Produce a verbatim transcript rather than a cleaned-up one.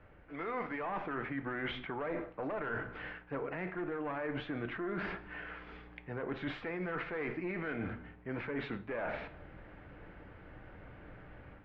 moved the author of Hebrews to write a letter that would anchor their lives in the truth and that would sustain their faith even in the face of death.